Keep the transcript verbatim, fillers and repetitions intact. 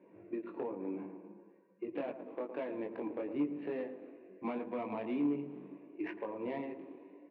Бетховена. Итак, вокальная композиция «Мольба Марины» исполняет